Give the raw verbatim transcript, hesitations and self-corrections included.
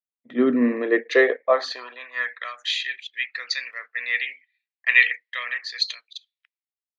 include military or civilian aircraft, ships, vehicles and weaponry, and electronic systems.